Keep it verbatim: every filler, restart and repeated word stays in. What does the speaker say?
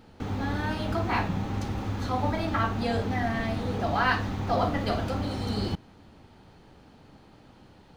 ไม่ก็แบบเขาก็ไม่ได้รับเยอะไงแต่ว่าแต่ว่ามันเดี๋ยวมันก็มี